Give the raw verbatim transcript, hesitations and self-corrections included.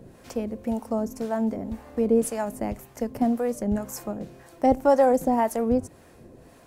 It has been close to London, with easy access to Cambridge and Oxford. Bedford also has a rich